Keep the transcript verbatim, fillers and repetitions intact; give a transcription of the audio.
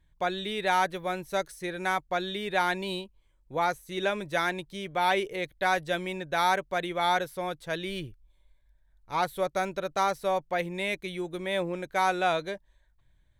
पल्ली राजवंशक सिरनापल्ली रानी वा सीलम जानकी बाइ एकटा जमीन्दार परिवारसँ छलीह आ स्वतन्त्रतासँ पहिनेक युगमे हुनका लग